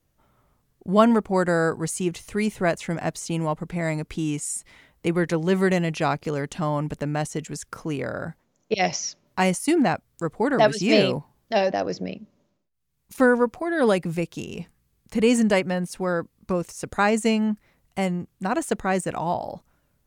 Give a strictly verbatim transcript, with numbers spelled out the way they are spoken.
One reporter received three threats from Epstein while preparing a piece. They were delivered in a jocular tone, but the message was clear. Yes. I assume that reporter that was, was you. Me. No, that was me. For a reporter like Vicky, today's indictments were both surprising and not a surprise at all.